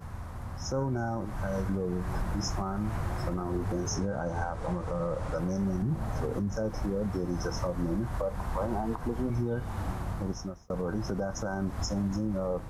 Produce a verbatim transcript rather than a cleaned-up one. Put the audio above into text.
So now if I go with this one, so now you can see here I have uh, the main menu. So inside here there is a sub menu, but when I'm clicking here it is not supporting, so that's why I'm changing or